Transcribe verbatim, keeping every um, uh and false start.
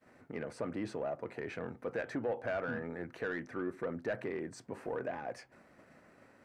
you know, some diesel application. But that two-bolt pattern had carried through from decades before that.